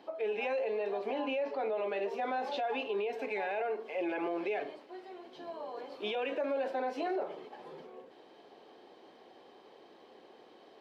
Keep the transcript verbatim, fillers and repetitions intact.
El día, en el dos mil diez, cuando lo merecía más Xavi y Iniesta, que ganaron en la Mundial. Después de mucho eso. Y ahorita no lo están haciendo.